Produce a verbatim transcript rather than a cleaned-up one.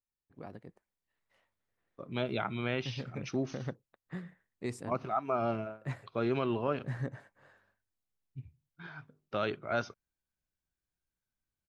بعد كده. ما يا عم ماشي هنشوف. اسأل. المعلومات العامة قيمة للغاية. طيب أسأل.